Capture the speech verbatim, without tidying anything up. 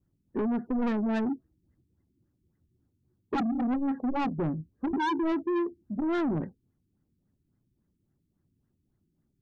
They were sort of like, if you lack wisdom, who do you go to? God.